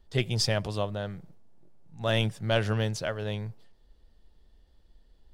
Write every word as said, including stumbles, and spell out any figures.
taking samples of them, length, measurements, everything.